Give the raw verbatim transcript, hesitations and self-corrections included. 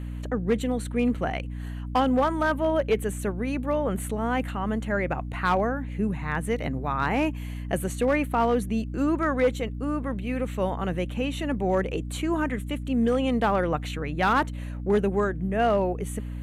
original screenplay. On one level, it's a cerebral and sly commentary about power, who has it and why, as the story follows the uber-rich and uber-beautiful on a vacation aboard a two hundred fifty million dollars luxury yacht where the word no is